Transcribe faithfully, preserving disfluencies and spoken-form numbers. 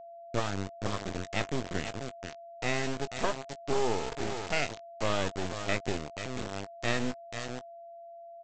try and come up with an epigram. And the top score is hacked by the hackers. And